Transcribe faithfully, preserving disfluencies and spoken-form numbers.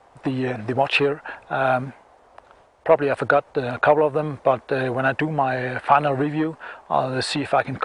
the, uh, the watch here. Um, probably I forgot a couple of them, but uh, when I do my final review, I'll see if I can